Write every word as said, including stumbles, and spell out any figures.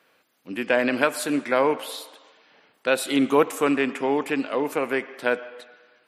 und in deinem Herzen glaubst, dass ihn Gott von den Toten auferweckt hat